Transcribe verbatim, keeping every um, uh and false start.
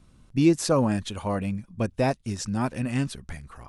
"Be it so," answered Harding, "but that is not an answer, Pencroft.